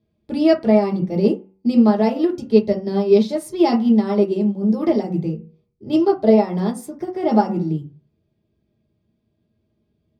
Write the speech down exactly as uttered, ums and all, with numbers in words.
ಪ್ರಿಯ ಪ್ರಯಾಣಿಕರೇ, ನಿಮ್ಮ ರೈಲು ಟಿಕೆಟ್ ಅನ್ನ ಯಶಸ್ವಿಯಾಗಿ ನಾಳೆಗೆ ಮುಂದೂಡಲಾಗಿದೆ. ನಿಮ್ಮ ಪ್ರಯಾಣ ಸುಖಕರವಾಗಿರ್ಲಿ.